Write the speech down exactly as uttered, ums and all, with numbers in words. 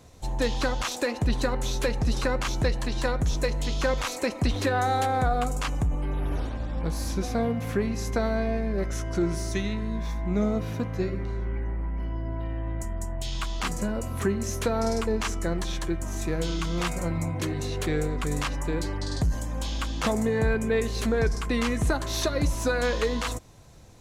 Stech ab, stech dich ab, stech dich ab, stech dich ab, stech dich ab, stech dich ab. Es ist ein Freestyle exklusiv nur für dich. Dieser Freestyle ist ganz speziell nur an dich gerichtet. Komm mir nicht mit dieser Scheiße, ich